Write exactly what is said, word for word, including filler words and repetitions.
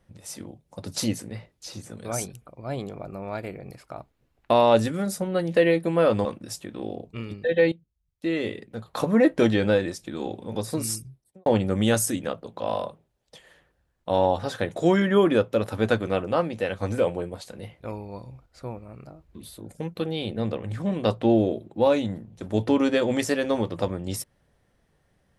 ですよ。あとチーズね。チーズも安い。ワインか。ワインは飲まれるんですか？ああ、自分そんなにイタリア行く前は飲んだんですけど、イタうん。リア行って、なんかかぶれってわけじゃないですけど、なんかそ、素うん。直に飲みやすいなとか、ああ、確かにこういう料理だったら食べたくなるな、みたいな感じでは思いましたね。おー、そうなんだ。そうそう、本当に、なんだろう、日本だとワインってボトルでお店で飲むと多分にせん